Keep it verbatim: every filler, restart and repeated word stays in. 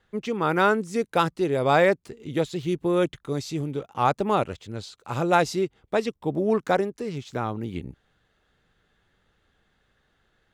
تِم چھِ مانان زِ کانٛہہ تہِ رٮ۪وایت یۄسہٕ ہِوی پٲٹھۍ کٲنٛسہِ ہُنٛد آتما رچھنَس اہل آسہِ، پَزِ قبوٗل کرٕنۍ تہٕ ہیٚچھناونہٕ یِنۍ۔